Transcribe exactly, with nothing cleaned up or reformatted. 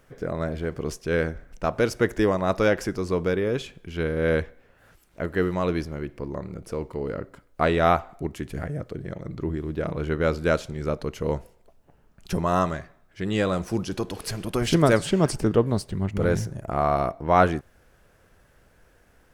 že proste tá perspektíva na to, jak si to zoberieš, že ako keby mali by sme byť podľa mňa celkovo, jak aj ja, určite aj ja, to nie len druhí ľudia, ale že viac vďační za to, čo, čo máme. Že nie len furt, že toto chcem, toto ešte Všimať, chcem. Všimať si tie drobnosti možno. Presne. Nie? A vážiť.